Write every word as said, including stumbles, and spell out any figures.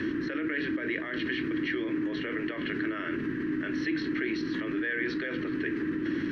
celebrated by the Archbishop of Tuam, Most Reverend Doctor Canaan, and six priests from the various Gaeltachtaí.